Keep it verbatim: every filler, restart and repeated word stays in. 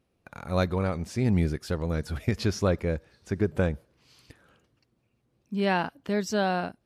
I like going out and seeing music several nights a week. It's just like a, it's a good thing. Yeah, there's a,